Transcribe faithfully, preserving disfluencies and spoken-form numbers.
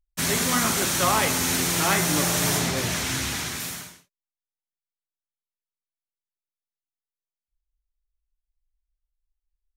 Take one off the side. Side looks really good.